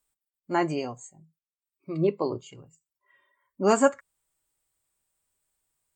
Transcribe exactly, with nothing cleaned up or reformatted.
Надеялся. Не получилось. Глаза